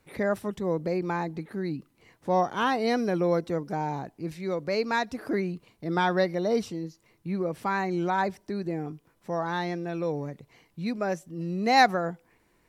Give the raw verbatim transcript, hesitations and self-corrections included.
careful to obey my decree. For I am the Lord your God. If you obey my decree and my regulations, you will find life through them, for I am the Lord. You must never